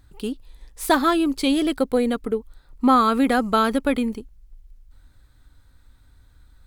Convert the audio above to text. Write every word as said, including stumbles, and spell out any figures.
కి సహాయం చేయలేకపోయినప్పుడు మా ఆవిడ బాధపడింది.